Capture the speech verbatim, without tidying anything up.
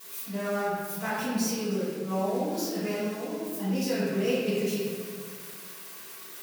There are vacuum sealed rolls available, and these are great because you